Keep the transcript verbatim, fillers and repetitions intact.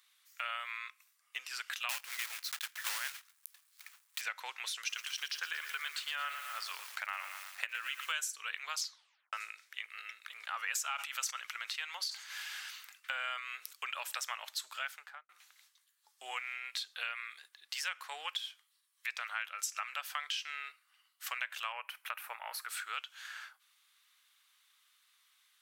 ähm, in diese Cloud-Umgebung zu deployen. Dieser Code muss eine bestimmte Schnittstelle implementieren, also, keine Ahnung, Handle Request oder irgendwas. Dann irgendein, irgendein A W S-A P I, was man implementieren muss ähm, und auf das man auch zugreifen kann. Und ähm, dieser Code wird dann halt als Lambda-Function von der Cloud-Plattform ausgeführt.